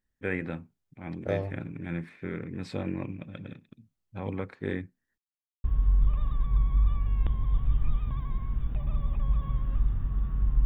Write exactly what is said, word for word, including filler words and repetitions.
بعيدة عن البيت، اه. يعني يعني في مثلا، آه، هقول لك إيه.